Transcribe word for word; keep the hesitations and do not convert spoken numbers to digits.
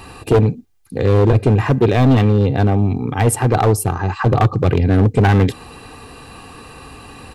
لكن آه، لكن لحد الآن يعني أنا م- عايز حاجة أوسع، حاجة أكبر. يعني أنا ممكن أعمل